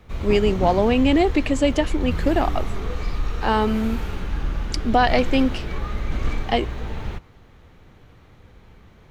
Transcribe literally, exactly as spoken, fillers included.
really wallowing in it, because I definitely could have. Um, but I think I,